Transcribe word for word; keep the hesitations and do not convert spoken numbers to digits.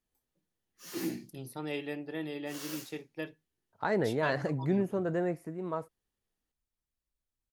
İnsanı eğlendiren eğlenceli içerikler Aynen yani günün çıkartmak sonunda demek istediğim aslında